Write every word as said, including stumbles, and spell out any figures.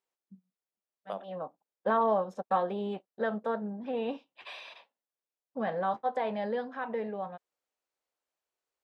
มคันรับ มีแบบเล่า story เริ่มต้นให้ เหมือนเราเข้าใจเนื้อเรื่องภาพโดยรวม อะ